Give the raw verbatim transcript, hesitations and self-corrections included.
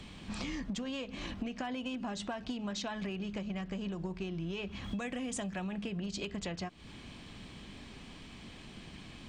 जो ये निकाली गई भाजपा की मशाल रैली कहीं ना कहीं लोगों के लिए बढ़ रहे संक्रमण के बीच एक चर्चा